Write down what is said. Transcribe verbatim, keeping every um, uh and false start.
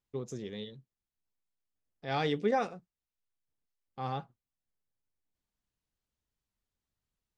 录自己的音，然后也不像啊。